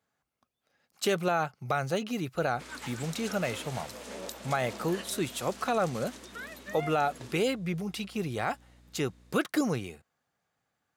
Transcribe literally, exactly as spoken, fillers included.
जेब्ला बानजायगिरिफोरा बिबुंथि होनाय समाव माइकखौ सुइच अफ खालामो, अब्ला बे बिबुंथिगिरिया जोबोद गोमोयो।